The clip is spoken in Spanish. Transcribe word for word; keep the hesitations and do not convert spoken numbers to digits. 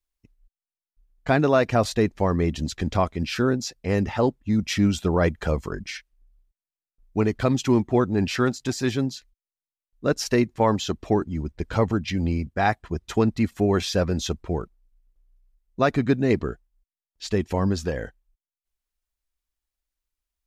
Kind of like how State Farm agents can talk insurance and help you choose the right coverage. When it comes to important insurance decisions, let State Farm support you with the coverage you need, backed with twenty-four seven support. Like a good neighbor, State Farm is there.